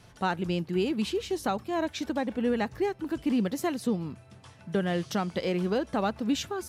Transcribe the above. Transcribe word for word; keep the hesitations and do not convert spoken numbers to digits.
පාර්ලිමේන්තුවේ විශේෂ සෞඛ්‍ය ආරක්ෂිත වැඩපිළිවෙලක් ක්‍රියාත්මක කිරීමට සැලසුම්. ඩොනල්ඩ් ට්‍රම්ප්ට එරෙහිව තවත් විශ්වාස